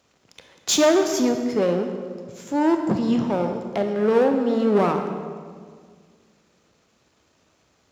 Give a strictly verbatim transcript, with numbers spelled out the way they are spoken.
Cheong Siew Keong, Foo Kwee Horng, and Lou Mee Wah.